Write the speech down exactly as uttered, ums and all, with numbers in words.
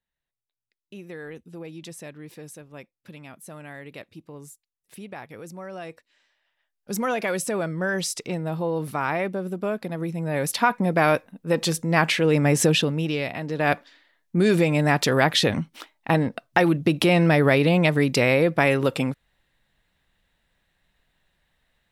either the way you just said, Rufus, of like putting out sonar to get people's feedback. It was more like, it was more like I was so immersed in the whole vibe of the book and everything that I was talking about that just naturally my social media ended up moving in that direction. And I would begin my writing every day by looking